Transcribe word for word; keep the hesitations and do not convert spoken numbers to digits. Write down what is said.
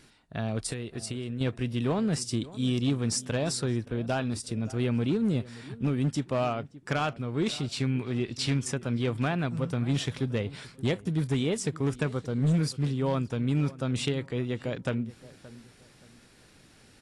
оцієї неопределенності, і рівень стресу і відповідальності на твоєму рівні, ну, він, типа, кратно вищий, чим, чим це там є в мене або там в інших людей. Як тобі вдається, коли в тебе там мінус мільйон, там мінус там ще яка, яка там...